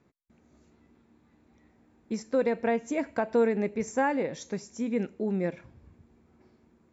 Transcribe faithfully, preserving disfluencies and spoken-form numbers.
история про тех которые написали что стивен умер